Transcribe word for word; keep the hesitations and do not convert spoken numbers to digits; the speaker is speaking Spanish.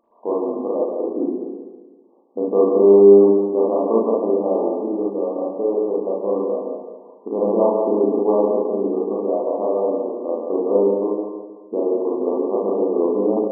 contra Jesús. Entonces, nosotros también agradecidos realmente de católica, creemos que igual que el Señor nos ha pasado en nuestros proyectos, y a la construcción de la